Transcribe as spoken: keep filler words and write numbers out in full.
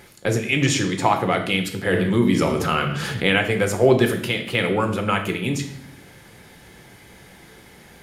as an industry, we talk about games compared to movies all the time. And I think that's a whole different can, can of worms I'm not getting into.